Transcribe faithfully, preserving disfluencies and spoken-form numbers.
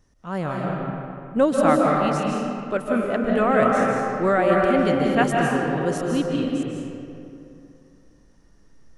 Ion. No, Socrates, but from Epidaurus, where I attended the festival of Asclepius.